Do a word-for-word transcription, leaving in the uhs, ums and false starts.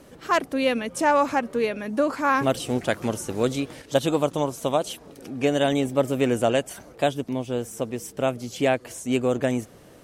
Hartujemy ciało, hartujemy ducha. Marcin Łuczak, Morsy w Łodzi. Dlaczego warto morsować? Generalnie jest bardzo wiele zalet. Każdy może sobie sprawdzić, jak jego organizm